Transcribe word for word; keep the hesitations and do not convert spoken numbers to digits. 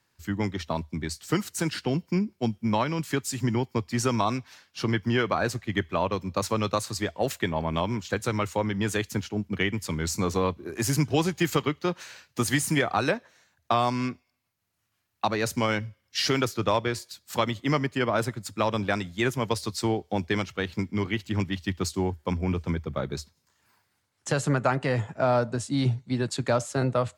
Verfügung gestanden bist. fünfzehn Stunden und neunundvierzig Minuten hat dieser Mann schon mit mir über Eishockey geplaudert und das war nur das, was wir aufgenommen haben. Stellt euch mal vor, mit mir sechzehn Stunden reden zu müssen. Also es ist ein positiv Verrückter, das wissen wir alle. Ähm, aber erstmal schön, dass du da bist. Freue mich immer mit dir über Eishockey zu plaudern, lerne jedes Mal was dazu und dementsprechend nur richtig und wichtig, dass du beim Hunderter mit dabei bist. Zuerst einmal danke, dass ich wieder zu Gast sein darf